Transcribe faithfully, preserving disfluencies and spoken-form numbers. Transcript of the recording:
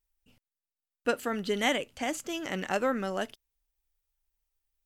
but from genetic testing and other molecular